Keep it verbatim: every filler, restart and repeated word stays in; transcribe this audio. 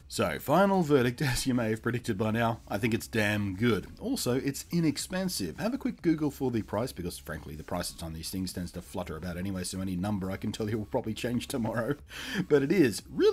So, final verdict, as you may have predicted by now, I think it's damn good. Also, it's inexpensive. Have a quick Google for the price, because frankly, the prices on these things tends to flutter about anyway, so any number I can tell you will probably change tomorrow. But it is really